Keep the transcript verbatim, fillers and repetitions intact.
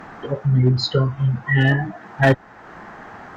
Of Maidstone in Anne Hathaway.